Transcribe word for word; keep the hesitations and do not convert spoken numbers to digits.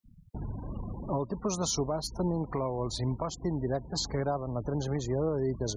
El tipus de subhasta no inclou els imposts indirectes que graven la transmissió de dites